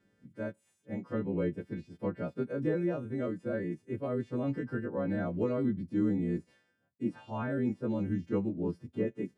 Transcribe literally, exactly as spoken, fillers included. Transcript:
that's an incredible way to finish this podcast. But the only other thing I would say is, if I was Sri Lanka cricket right now, what I would be doing is is hiring someone whose job it was to get